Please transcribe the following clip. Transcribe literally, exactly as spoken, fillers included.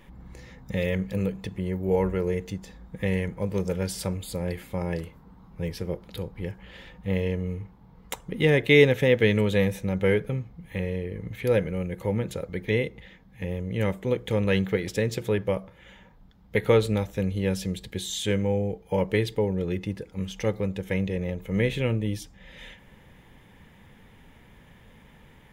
um, and look to be war related, um, although there is some sci-fi like stuff up the top here. Um, but yeah, again, if anybody knows anything about them, um, if you let me know in the comments, that'd be great. Um, you know, I've looked online quite extensively, but because nothing here seems to be sumo or baseball related, I'm struggling to find any information on these.